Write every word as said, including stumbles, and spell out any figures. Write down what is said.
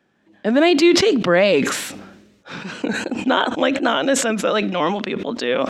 And then I do take breaks. Not like not in a sense that like normal people do.